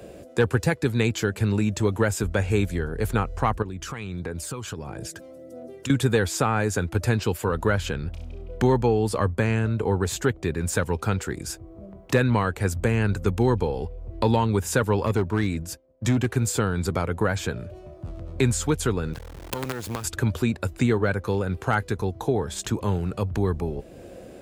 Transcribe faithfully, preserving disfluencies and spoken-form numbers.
Their protective nature can lead to aggressive behavior if not properly trained and socialized. Due to their size and potential for aggression, boer bowls are banned or restricted in several countries. Denmark has banned the boer bowl, along with several other breeds, due to concerns about aggression. In Switzerland, owners must complete a theoretical and practical course to own a boer bowl.